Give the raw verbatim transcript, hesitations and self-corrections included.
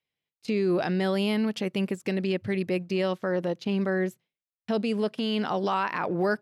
to a million, which I think is going to be a pretty big deal for the chambers. He'll be looking a lot at work